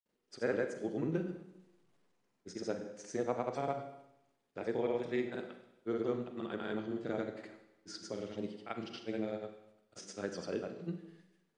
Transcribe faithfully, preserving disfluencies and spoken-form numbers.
zur letzten Runde. Es ist ein sehr rapper, dafür Vorträge, irgendwann an einem Nachmittag ist es wahrscheinlich anstrengender als Zeit zu halten.